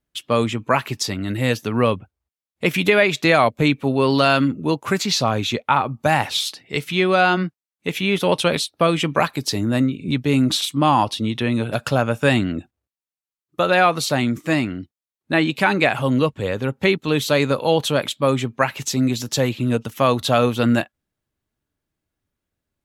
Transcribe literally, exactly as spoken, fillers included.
exposure bracketing, and here's the rub. If you do H D R, people will um, will criticise you at best. If you um if you use auto exposure bracketing, then you're being smart and you're doing a, a clever thing. But they are the same thing. Now, you can get hung up here. There are people who say that auto exposure bracketing is the taking of the photos and that